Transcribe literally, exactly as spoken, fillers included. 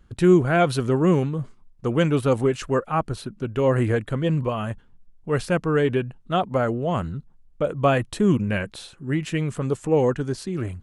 The two halves of the room, the windows of which were opposite the door he had come in by, were separated not by one, but by two nets reaching from the floor to the ceiling.